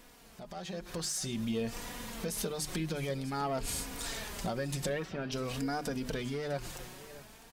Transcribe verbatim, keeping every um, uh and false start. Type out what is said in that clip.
La pace è possibile. Questo è lo spirito che animava la ventitreesima giornata di preghiera